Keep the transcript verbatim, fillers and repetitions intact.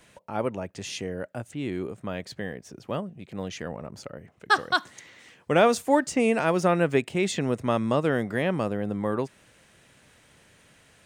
I would like to share a few of my experiences. Well, you can only share one. I'm sorry, Victoria. When I was fourteen, I was on a vacation with my mother and grandmother in the Myrtle.